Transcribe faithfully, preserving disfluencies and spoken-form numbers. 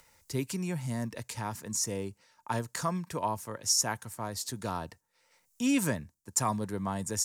Take in your hand a calf and say, I have come to offer a sacrifice to God. Even, the Talmud reminds us,